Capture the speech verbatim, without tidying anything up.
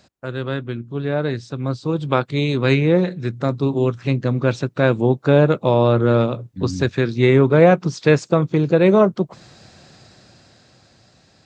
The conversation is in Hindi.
अरे भाई बिल्कुल यार, इस सब मत सोच। बाकी वही है, जितना तू ओवर थिंकिंग कम कर सकता है वो कर, और अ, हम्म। उससे फिर ये होगा यार, तू स्ट्रेस कम फील करेगा और तू